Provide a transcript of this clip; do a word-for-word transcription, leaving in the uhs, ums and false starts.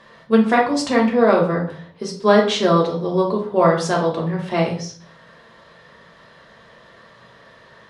When Freckles turned her over, his blood chilled, the look of horror settled on her face.